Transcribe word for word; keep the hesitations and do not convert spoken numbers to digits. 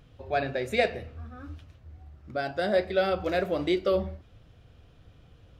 cuarenta y siete. Ajá. Va, entonces aquí le vamos a poner fondito